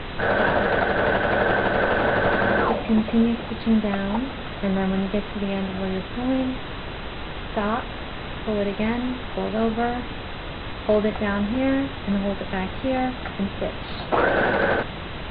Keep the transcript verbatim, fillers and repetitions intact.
Just continue stitching down, and then when you get to the end where you're pulling, stop, pull it again, fold over, hold it down here, and hold it back here, and stitch.